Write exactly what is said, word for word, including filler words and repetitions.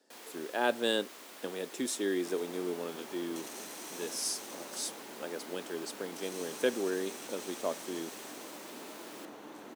through Advent, and we had two series that we knew we wanted to do this, uh, I guess, winter, the spring, January, and February, as we talked through